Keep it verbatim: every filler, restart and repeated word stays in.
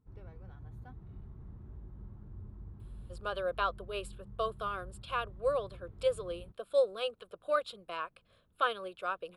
His mother about the waist with both arms, Tad whirled her dizzily the full length of the porch and back, finally dropping